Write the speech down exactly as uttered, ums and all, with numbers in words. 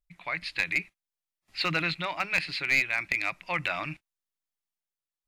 quite steady, so there is no unnecessary ramping up or down.